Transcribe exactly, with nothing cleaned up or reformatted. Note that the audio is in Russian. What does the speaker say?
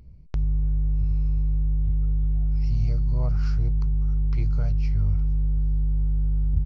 егор шип пикачу